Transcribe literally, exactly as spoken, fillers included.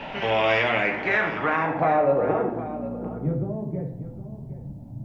Boy, all right, give Grandpa a little.